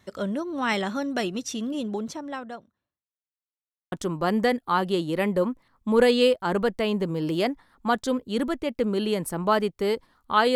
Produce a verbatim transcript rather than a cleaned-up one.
ở nước ngoài là hơn bảy mươi chín nghìn bốn trăm lao động. மற்றும் பந்தன் ஆகிய இரண்டும் முறையே அறுபத்தைந்து மில்லியன் மற்றும் இருபத்தெட்டு மில்லியன் சம்பாதித்து